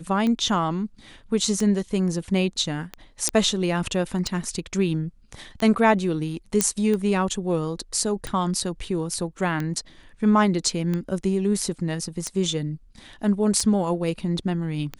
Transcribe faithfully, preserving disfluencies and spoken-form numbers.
divine charm, which is in the things of nature, especially after a fantastic dream. Then gradually this view of the outer world, so calm, so pure, so grand, reminded him of the elusiveness of his vision, and once more awakened memory.